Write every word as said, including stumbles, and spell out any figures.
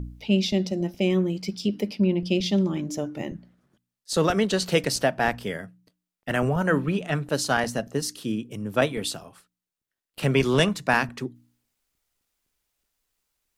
patient and the family to keep the communication lines open. So let me just take a step back here, and I want to re-emphasize that this key, invite yourself, can be linked back to